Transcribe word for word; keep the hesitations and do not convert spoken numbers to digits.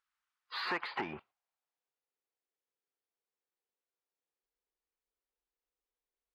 sixty.